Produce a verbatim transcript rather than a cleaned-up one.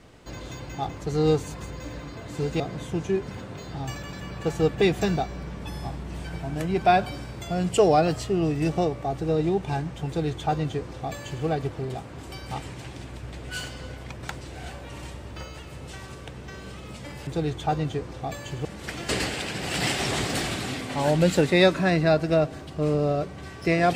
啊，这是时间数据啊，这是备份的啊。我们一般嗯做完了记录以后，把这个 U 盘从这里插进去，好取出来就可以了啊。从这里插进去，好取出。好，我们首先要看一下这个呃电压。